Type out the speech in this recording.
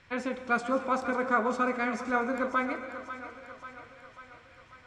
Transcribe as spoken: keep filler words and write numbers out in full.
से class twelfth pass कर रखा है वो सारे कैंडिडेट्स के लिए आवेदन कर पाएंगे।